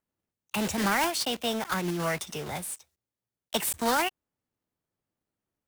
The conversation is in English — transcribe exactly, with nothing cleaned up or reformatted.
And tomorrow shaping on your to-do list. Explore